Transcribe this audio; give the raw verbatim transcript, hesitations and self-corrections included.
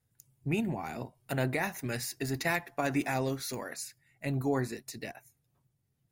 Meanwhile, an Agathmus is attacked by the Allosaurus and gores it to death.